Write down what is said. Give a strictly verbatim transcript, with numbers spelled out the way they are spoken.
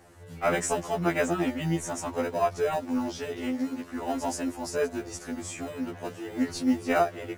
Avec cent trente magasins et huit mille cinq cents collaborateurs, Boulanger est l'une des plus grandes enseignes françaises de distribution de produits multimédia et